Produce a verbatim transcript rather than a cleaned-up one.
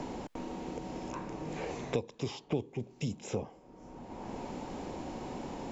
так ты что тупица